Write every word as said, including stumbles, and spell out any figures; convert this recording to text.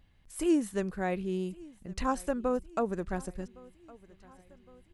"Seize them!" cried he, "and toss them both over the precipice."